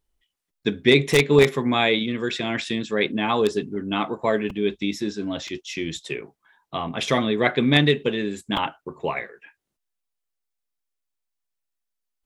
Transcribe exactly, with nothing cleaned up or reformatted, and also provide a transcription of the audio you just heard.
The big takeaway for my university honor students right now is that you're not required to do a thesis unless you choose to. Um, I strongly recommend it, but it is not required.